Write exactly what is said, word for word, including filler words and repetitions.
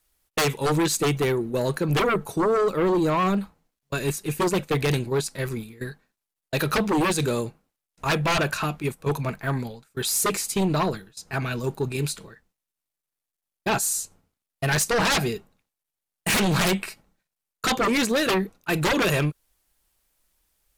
they've overstayed their welcome. They were cool early on, but it's, it feels like they're getting worse every year. Like a couple of years ago, I bought a copy of Pokemon Emerald for sixteen dollars at my local game store. Yes. And I still have it. And like, a couple of years later, I go to him,